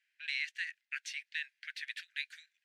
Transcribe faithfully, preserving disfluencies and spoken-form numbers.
læste artiklen på T V to punktum d k.